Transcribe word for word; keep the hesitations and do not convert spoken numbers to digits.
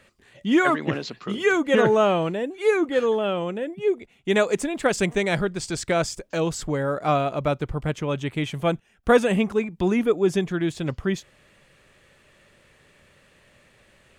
You, Everyone is approved. You get a loan, and you get a loan, and you... You know, it's an interesting thing. I heard this discussed elsewhere uh, about the Perpetual Education Fund. President Hinckley, believe it was introduced in a pre...